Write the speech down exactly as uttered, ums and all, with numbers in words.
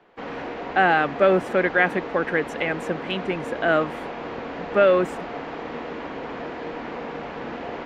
uh, both photographic portraits and some paintings of both.